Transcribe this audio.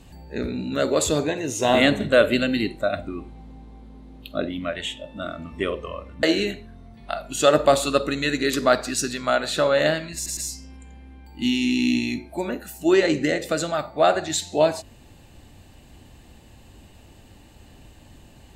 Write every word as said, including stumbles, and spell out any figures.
um negócio organizado. Dentro da Vila Militar, do, ali em Marechal, na, no Deodoro. Aí a senhora passou da primeira igreja batista de Marechal Hermes. E como é que foi a ideia de fazer uma quadra de esportes?